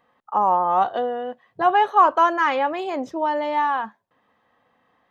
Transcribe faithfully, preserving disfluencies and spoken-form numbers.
อ๋อ เออ เราไปขอตอนไหนอะ? ไม่เห็นชวนเลยอะ